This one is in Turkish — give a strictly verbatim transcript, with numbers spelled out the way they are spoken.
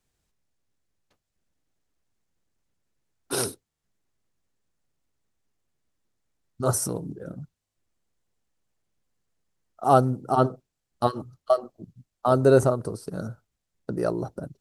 Nasıl oluyor? An, an, an, an, Andre Santos ya. Hadi Allah ben.